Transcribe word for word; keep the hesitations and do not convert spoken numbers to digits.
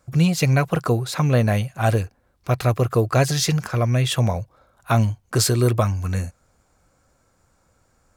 क्लाबनि जेंनाफोरखौ सामलायनाय आरो बाथ्राफोरखौ गाज्रिसिन खालामनाय समाव आं गोसो लोरबां मोनो।